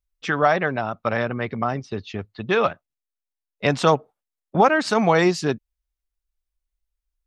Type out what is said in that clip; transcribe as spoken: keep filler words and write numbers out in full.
you're right or not, but I had to make a mindset shift to do it. And so what are some ways that